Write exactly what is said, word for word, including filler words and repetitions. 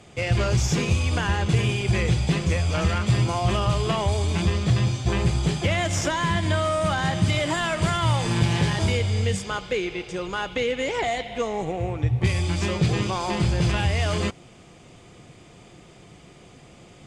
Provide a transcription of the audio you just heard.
Ever see my baby? Tell her I'm all alone. Yes, I know I did her wrong. I didn't miss my baby till my baby had gone. It'd been so long since I held her.